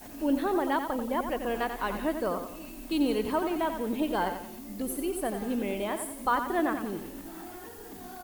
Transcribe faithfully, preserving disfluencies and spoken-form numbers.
पुन्हा मला पहिल्या प्रकरणात आढळतं की निर्ढावलेला गुन्हेगार दुसरी संधी मिळण्यास पात्र नाही.